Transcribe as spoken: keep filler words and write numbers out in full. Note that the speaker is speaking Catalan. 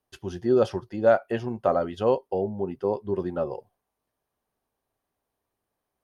El dispositiu de sortida és un televisor o un monitor d'ordinador.